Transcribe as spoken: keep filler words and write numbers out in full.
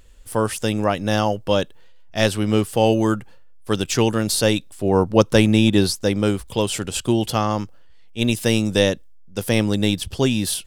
first thing right now, but as we move forward, for the children's sake, for what they need as they move closer to school time, anything that the family needs, please